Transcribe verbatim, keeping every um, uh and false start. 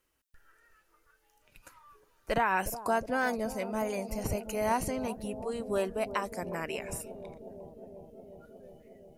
Tras cuatro años en Valencia se queda sin equipo y vuelve a Canarias.